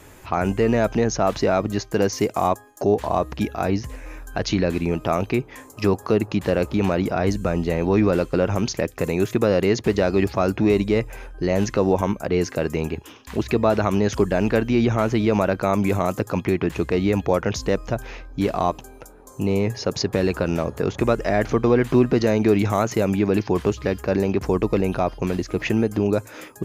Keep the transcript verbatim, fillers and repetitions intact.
हाथ देना है अपने हिसाब से, आप जिस तरह से आपको आपकी आइज़ अच्छी लग रही हो, टाँके जोकर की तरह की हमारी आइज़ बन जाएं, वही वाला कलर हम सेलेक्ट करेंगे। उसके बाद अरेज पे जाकर जो फालतू एरिया है लेंस का वो हम अरेज कर देंगे। उसके बाद हमने इसको डन कर दिया यहाँ से। ये हमारा काम यहाँ तक कंप्लीट हो चुका है। ये इंपॉर्टेंट स्टेप था, ये आपने सबसे पहले करना होता है। उसके बाद ऐड फोटो वाले टूल पे जाएंगे और यहाँ से हम ये वाली फ़ोटो सेलेक्ट कर लेंगे। फ़ोटो का लिंक आपको मैं डिस्क्रिप्शन में दूँगा।